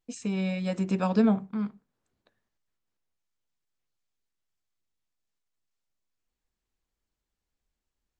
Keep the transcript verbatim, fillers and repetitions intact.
C'est, il y a des débordements. Mm.